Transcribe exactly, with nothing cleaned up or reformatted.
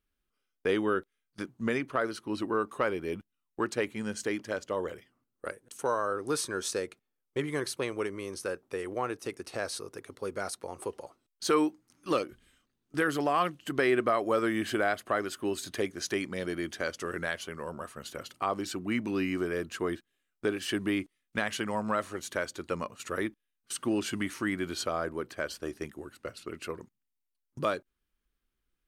They were, the, many private schools that were accredited were taking the state test already. Right. For our listeners' sake, maybe you can explain what it means that they wanted to take the test so that they could play basketball and football. So, look, there's a lot of debate about whether you should ask private schools to take the state-mandated test or a nationally norm-referenced test. Obviously, we believe at EdChoice that it should be nationally norm-referenced test at the most, right? Schools should be free to decide what test they think works best for their children. But